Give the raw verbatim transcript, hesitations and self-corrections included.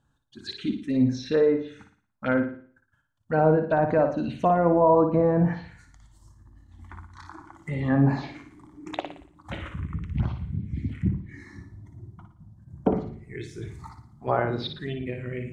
just keep things safe. I route it back out to the firewall again. And here's the wireless green guy right